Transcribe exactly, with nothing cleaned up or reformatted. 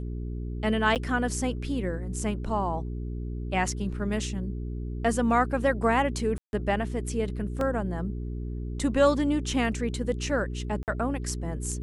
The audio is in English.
and an icon of Saint Peter and Saint Paul, asking permission, as a mark of their gratitude for the benefits he had conferred on them, to build a new chantry to the church at their own expense